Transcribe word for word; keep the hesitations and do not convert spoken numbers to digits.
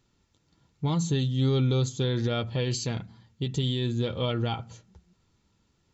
Once you lose the patient, it is a wrap.